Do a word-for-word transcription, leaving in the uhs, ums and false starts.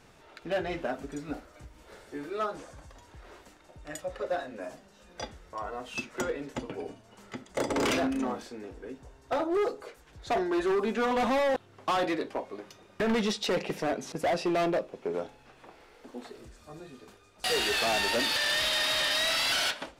You don't need that because look, it's longer. And if I put that in there, right, and I'll screw it into the wall, all that nice and neatly. Oh look, somebody's already drilled a hole. I did it properly. Let me just check if that's it's actually lined up properly though. Of course it is. I measured it. So you're bad,